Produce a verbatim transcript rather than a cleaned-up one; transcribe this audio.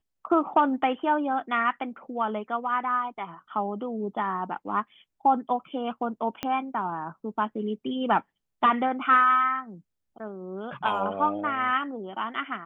คือคนไปเที่ยวเยอะนะเป็นทัวร์เลยก็ว่าได้แต่เขาดูจะแบบว่าคนโอเคคนโอเพนแต่ว่าคือฟาซิลิตี้แบบการเดินทางหรือเอ่อ๋ออห้องน้ำหรือร้านอาหาร